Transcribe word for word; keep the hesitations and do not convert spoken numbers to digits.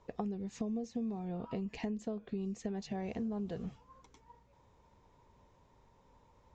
on the Reformers Memorial in Kensal Green Cemetery in London.